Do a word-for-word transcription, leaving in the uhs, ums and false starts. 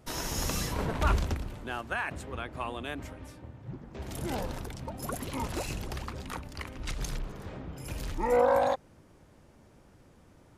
Now that's what I call an entrance.